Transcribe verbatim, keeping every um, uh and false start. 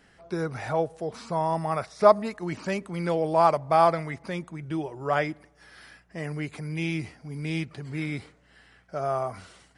helpful psalm on a subject we think we know a lot about, and we think we do it right, and we can need we need to be uh,